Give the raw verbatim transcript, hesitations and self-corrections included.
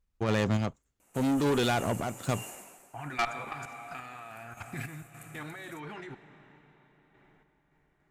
ตัวอะไรบ้างครับผมดู The Last of Us ครับอ๋อ The Last of Us อ่ายังไม่ดูช่วงนี้